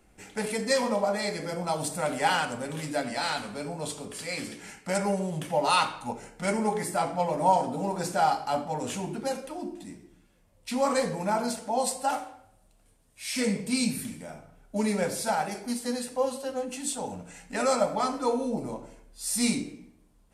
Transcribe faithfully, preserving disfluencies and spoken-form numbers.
Perché devono valere per un australiano, per un italiano, per uno scozzese, per un polacco, per uno che sta al Polo Nord, uno che sta al Polo Sud, per tutti. Ci vorrebbe una risposta scientifica, universale, e queste risposte non ci sono. E allora quando uno si